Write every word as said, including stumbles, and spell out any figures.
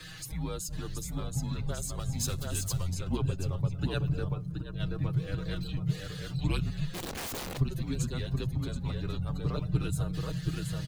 Peristiwa seribu sembilan ratus sembilan belas Semanggi satu dan Semanggi dua pada rapat dengar pendapat dengan dapat R R I R R bulan peristiwa yang dianggap bukan pelanggaran ham berat berdasarkan berat berdasarkan